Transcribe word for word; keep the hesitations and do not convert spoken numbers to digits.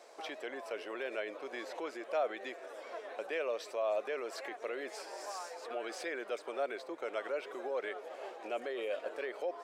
Učiteljica življenja in tudi skozi ta vidik delavstva, delavskih pravic smo veseli, da smo danes tukaj na Graški gori na meji treh občin.